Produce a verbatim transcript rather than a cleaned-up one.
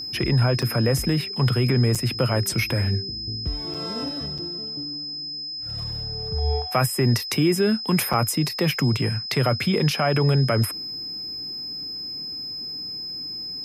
Inhalte verlässlich und regelmäßig bereitzustellen. Was sind These und Fazit der Studie? Therapieentscheidungen beim